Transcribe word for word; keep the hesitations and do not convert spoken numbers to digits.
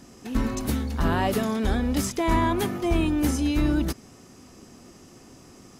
I don't understand the things you do.